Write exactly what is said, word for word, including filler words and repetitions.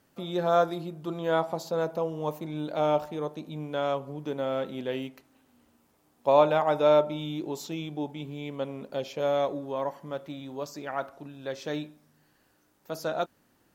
في هذه الدنيا حسنة وفي الآخرة إنا هدنا إليك قال عذابي أصيب به من أشاء ورحمتي وسعت كل شيء فسأكتب